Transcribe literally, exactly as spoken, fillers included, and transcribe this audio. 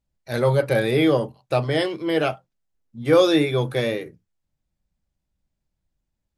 Es lo que te digo. También, mira, yo digo que